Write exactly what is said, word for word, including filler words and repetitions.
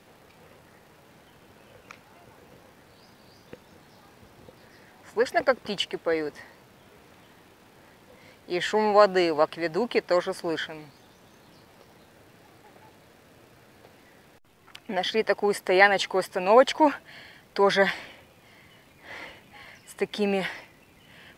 Слышно, как птички поют? И шум воды в акведуке тоже слышен. Нашли такую стояночку-остановочку, тоже с такими